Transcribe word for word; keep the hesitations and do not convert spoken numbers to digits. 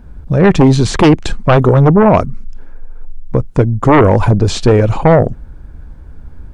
Laertes escaped by going abroad, but the girl had to stay at home.